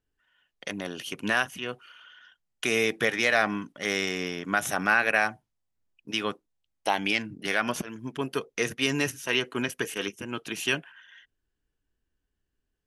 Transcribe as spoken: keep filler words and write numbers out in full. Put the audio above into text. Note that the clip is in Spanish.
en el gimnasio, que perdieran eh, masa magra. Digo, también llegamos al mismo punto. Es bien necesario que un especialista en nutrición